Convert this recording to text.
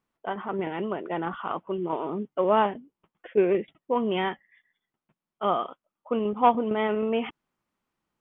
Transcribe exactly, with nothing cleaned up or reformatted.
จะทำอย่างนั้นเหมือนกันนะคะคุณหมอ แต่ว่าคือช่วงเนี้ย เอ่อ คุณพ่อคุณแม่ไม่